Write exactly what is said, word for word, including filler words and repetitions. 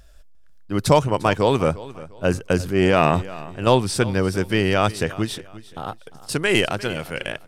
they were talking about Michael Oliver as as V A R, and all of a sudden there was a V A R check, which uh, to me, I don't know if it,